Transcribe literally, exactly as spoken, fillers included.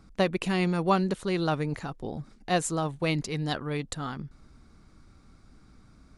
They became a wonderfully loving couple, as love went in that rude time.